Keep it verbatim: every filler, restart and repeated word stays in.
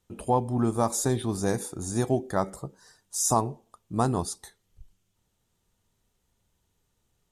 trois boulevard Saint-Joseph, zéro quatre, cent Manosque